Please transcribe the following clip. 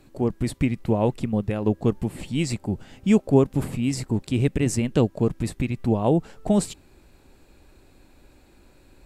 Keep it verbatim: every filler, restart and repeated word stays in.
corpo espiritual que modela o corpo físico e o corpo físico que representa o corpo espiritual, constituem